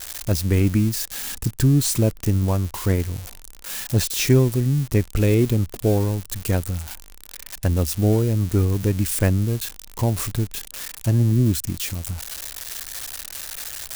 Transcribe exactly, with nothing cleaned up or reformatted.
As babies, the two slept in one cradle. As children, they played and quarreled together. And as boy and girl, they defended, comforted, and amused each other.